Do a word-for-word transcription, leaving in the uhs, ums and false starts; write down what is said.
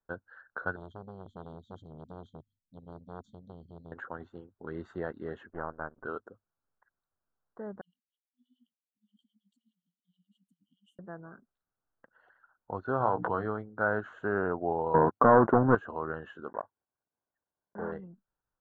可能是那个时代是什么，但是你们的情感还能重新维系啊，也是比较难得的。对的，是的呢。我最好的朋友应该是我高中的时候认识的吧。对，